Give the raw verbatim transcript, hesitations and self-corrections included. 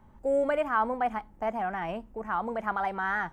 กูไม่ได้ถามมึงไปไปแถวไหนกูถามว่ามึงไปทำอะไรมา